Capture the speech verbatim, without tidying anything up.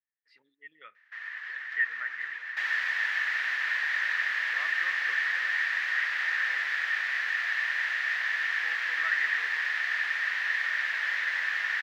Şimdi geliyor. Seninki elinden geliyor. Şu an dört dört değil mi? Değil mi? Bizim sponsorlar geliyor.